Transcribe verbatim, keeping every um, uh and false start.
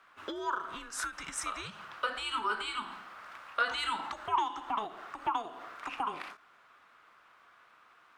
Ur in Sudi Sidi. Adiru, adiru, adiru. Tupudu, tupudu, tupudu, tupudu.